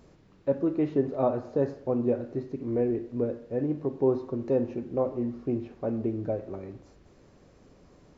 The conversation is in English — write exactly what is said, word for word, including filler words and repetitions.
Applications are assessed on their artistic merit but any proposed content should not infringe funding guidelines.